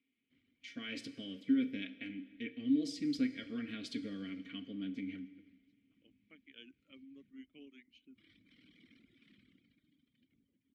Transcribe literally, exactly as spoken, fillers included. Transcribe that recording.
tries to follow through with it, and it almost seems like everyone has to go around complimenting him. Oh, fuck it, I, I'm not recording shit.